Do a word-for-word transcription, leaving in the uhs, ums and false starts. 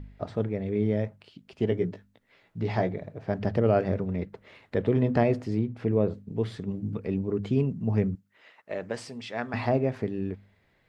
آثار جانبية ك- كتيرة جدا. دي حاجة، فأنت هتبعد على الهرمونات. أنت بتقول إن أنت عايز تزيد في الوزن. بص، الم- البروتين مهم، آه، بس مش أهم حاجة في